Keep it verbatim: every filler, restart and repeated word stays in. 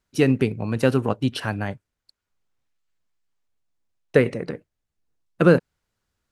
煎饼，我们叫做 roti canai。对对对，啊不是